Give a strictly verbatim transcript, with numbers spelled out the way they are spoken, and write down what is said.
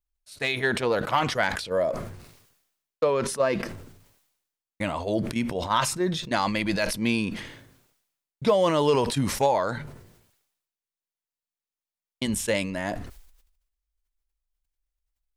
stay here till their contracts are up. So it's like, you're going to hold people hostage? Now, maybe that's me going a little too far in saying that.